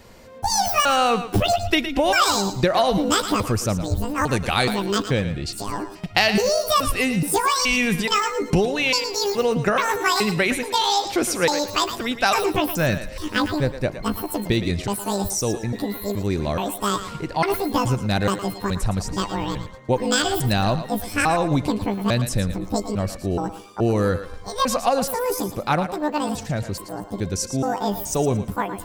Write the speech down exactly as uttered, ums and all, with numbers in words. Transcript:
Uh, pretty boy. They're all mecha for some reason. All the guys are mecha. And he's you know, bullying little girls and raising the interest rate by three thousand percent. I think that, that, that's such a big interest rate. So inconceivably large that it honestly doesn't matter at this point how much that we're in. What matters now is how we can prevent him from taking our school, or there's other solutions. But I don't think we're going to transfer school because the school is so important.